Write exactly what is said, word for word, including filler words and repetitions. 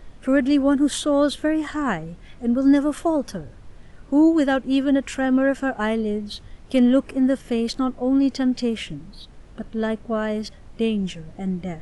Thirdly, one who soars very high and will never falter, who, without even a tremor of her eyelids, can look in the face not only temptations, but likewise danger and death.